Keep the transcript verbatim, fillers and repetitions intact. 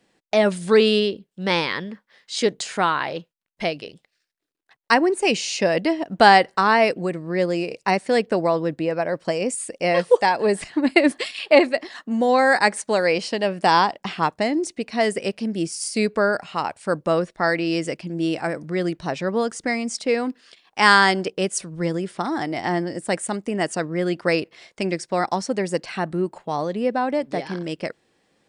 every man should try pegging? I wouldn't say should, but I would really, I feel like the world would be a better place if that was, if, if more exploration of that happened, because it can be super hot for both parties. It can be a really pleasurable experience too. And it's really fun. And it's like something that's a really great thing to explore. Also, there's a taboo quality about it that yeah. can make it